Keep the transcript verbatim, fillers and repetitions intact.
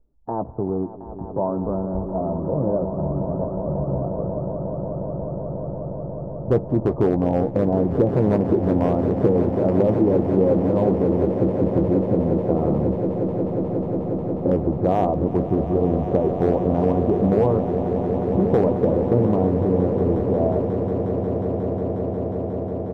Absolute barn burner. That's super cool, Noel, and I definitely want to get him on because I love the idea of not only getting a sixty position um, as a job, which is really insightful, and I want to get more people like that. A friend of mine here is uh,